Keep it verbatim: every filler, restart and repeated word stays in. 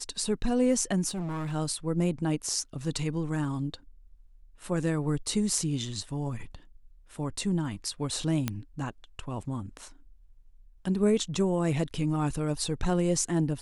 Sir Pelleas and Sir Marhaus were made knights of the Table Round, for there were two sieges void, for two knights were slain that twelvemonth. And great joy had King Arthur of Sir Pelleas and of